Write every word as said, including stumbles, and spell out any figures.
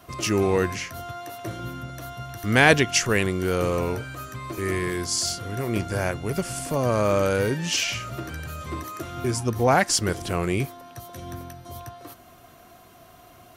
George. Magic training, though, is... We don't need that. Where the fudge is the blacksmith, Tony?